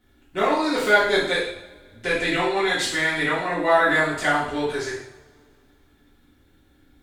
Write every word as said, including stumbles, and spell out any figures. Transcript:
Not only the fact that, that, that they don't want to expand, they don't want to water down the town pool because it